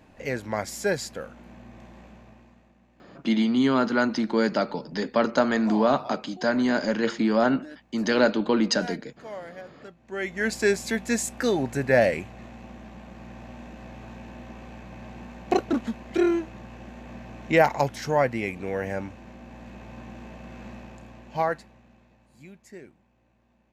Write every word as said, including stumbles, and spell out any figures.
is my sister. Pirinio Atlantikoetako departamendua Akitania erregioan integratuko litzateke. Bring your sister to school today. Yeah, I'll try to ignore him. Heart, you too.